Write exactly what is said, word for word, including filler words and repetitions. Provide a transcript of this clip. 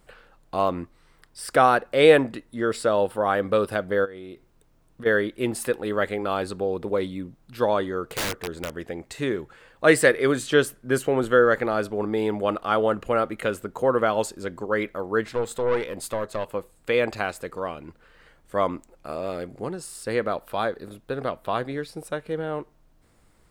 Um, Scott and yourself, Ryan, both have very, very instantly recognizable the way you draw your characters and everything too. Like I said, it was just, this one was very recognizable to me, and one I wanted to point out because The Court of Owls is a great original story and starts off a fantastic run from, uh, I want to say about five, it's been about five years since that came out.